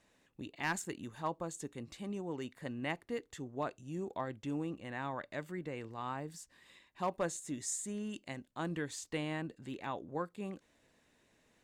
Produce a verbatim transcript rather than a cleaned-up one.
We ask that you help us to continually connect it to what you are doing in our everyday lives. Help us to see and understand the outworking